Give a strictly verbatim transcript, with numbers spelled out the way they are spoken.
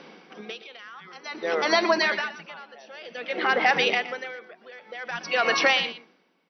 make it out, and then and then when they're about to get on the train, they're getting hot and heavy, and when they were they're about to get on the train,